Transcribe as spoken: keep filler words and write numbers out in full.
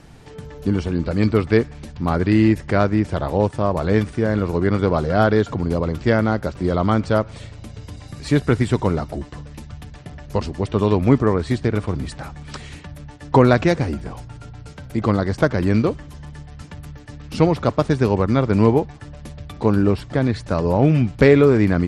Y en los ayuntamientos de Madrid, Cádiz, Zaragoza, Valencia, en los gobiernos de Baleares, Comunidad Valenciana, Castilla-La Mancha, si es preciso con la C U P. Por supuesto, todo muy progresista y reformista. Con la que ha caído y con la que está cayendo, somos capaces de gobernar de nuevo con los que han estado a un pelo de dinamitar